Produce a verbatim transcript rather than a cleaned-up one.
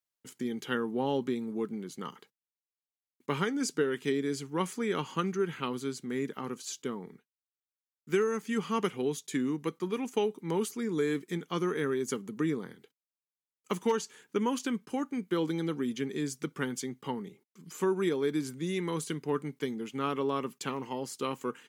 if the entire wall being wooden is not. Behind this barricade is roughly a hundred houses made out of stone. There are a few hobbit holes too, but the little folk mostly live in other areas of the Bree-land. Of course, the most important building in the region is the Prancing Pony. For real, it is the most important thing. There's not a lot of town hall stuff or